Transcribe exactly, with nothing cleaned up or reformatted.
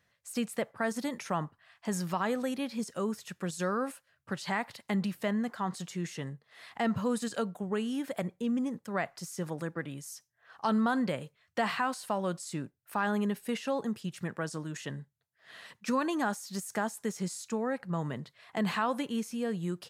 states that President Trump has violated his oath to preserve, protect, and defend the Constitution, and poses a grave and imminent threat to civil liberties. On Monday, the House followed suit, filing an official impeachment resolution. Joining us to discuss this historic moment and how the A C L U